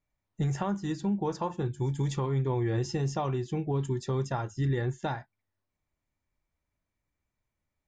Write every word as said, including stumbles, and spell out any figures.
尹昌吉，中国超选族足球运动员，现效力中国足球甲级联赛。